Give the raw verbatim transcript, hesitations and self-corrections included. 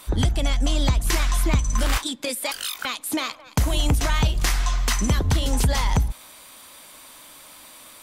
Looking at me like snack, snack, gonna eat this ass, smack, smack. Queens right, now kings left.